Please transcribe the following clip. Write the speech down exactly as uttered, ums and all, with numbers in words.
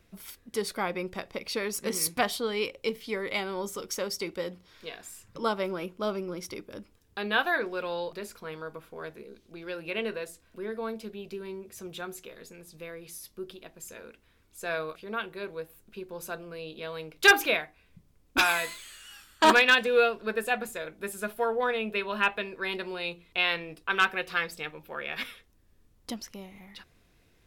describing pet pictures, mm-hmm. especially if your animals look so stupid. Yes. Lovingly, lovingly stupid. Another little disclaimer before the, we really get into this, we're going to be doing some jump scares in this very spooky episode. So if you're not good with people suddenly yelling, jump scare, uh, you might not do it with this episode. This is a forewarning. They will happen randomly, and I'm not going to timestamp them for you. Jump scare. Jump.